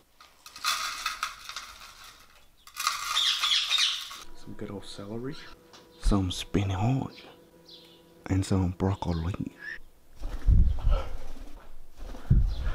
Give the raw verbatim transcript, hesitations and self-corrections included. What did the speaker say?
Some good old celery, some spinach, and some broccoli.